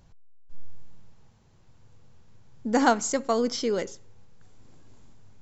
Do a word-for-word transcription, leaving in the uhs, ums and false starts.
да все получилось